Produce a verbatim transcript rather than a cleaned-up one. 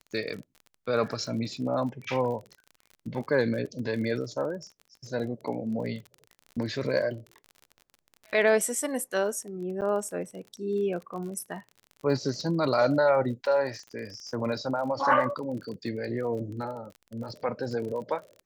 Este, pero pues a mí sí me da un poco, un poco de, me- de miedo, ¿sabes? Es algo como muy, muy surreal. Pero ¿eso es en Estados Unidos o es aquí o cómo está? Pues es en Holanda ahorita, este, según eso nada más tenían como en cautiverio una- unas partes de Europa,